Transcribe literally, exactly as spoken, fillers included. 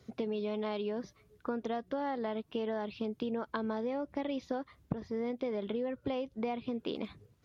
de Millonarios contrató al arquero argentino Amadeo Carrizo, procedente del River Plate de Argentina.